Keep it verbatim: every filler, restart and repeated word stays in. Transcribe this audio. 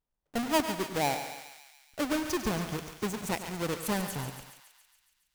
And how does it work? A weighted blanket is exactly what it sounds like.